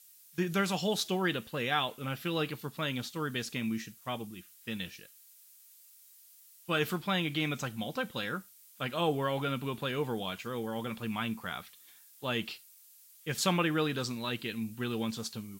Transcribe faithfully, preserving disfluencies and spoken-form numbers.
th- there's a whole story to play out, and I feel like if we're playing a story-based game, we should probably finish it. But if we're playing a game that's like multiplayer, like, oh, we're all going to go play Overwatch, or oh, we're all going to play Minecraft, like, if somebody really doesn't like it and really wants us to move